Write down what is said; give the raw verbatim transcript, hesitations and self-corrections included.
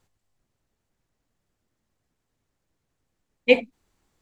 เอ๊ะ